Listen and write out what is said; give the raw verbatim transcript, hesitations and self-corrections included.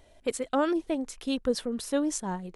It's the only thing to keep us from suicide.